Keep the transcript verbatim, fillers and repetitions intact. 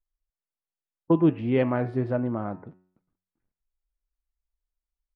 Todo dia é mais desanimado.